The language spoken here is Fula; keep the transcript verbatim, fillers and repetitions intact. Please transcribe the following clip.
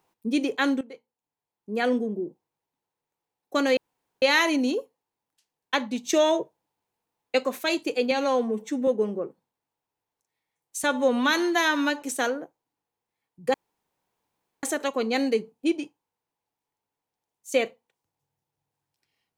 jiɗi andude ñalngu ngu kono yaari ni addi coow e ko fayti e ñalowmo cubogol ngol sabu manda Macky Sall gasata ko ñande ɗiɗi seet